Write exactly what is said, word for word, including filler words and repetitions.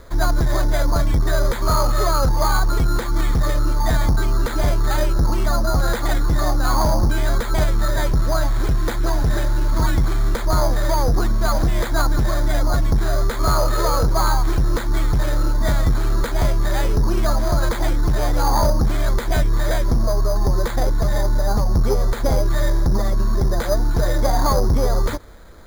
Enough to put that money to the flow. Plug wild, pick the streets, fifty-seven, sixty-eight, we don't wanna take it on the whole damn state. State one, fifty-two, fifty-three, fifty-four, four. Put your hands up and put that money to the flow. Plug wild, fifty-six, fifty-seven, sixty-eight, we don't wanna take it on the whole damn state. State flow don't wanna take it on that whole damn state. nineties in the unstate, that whole damn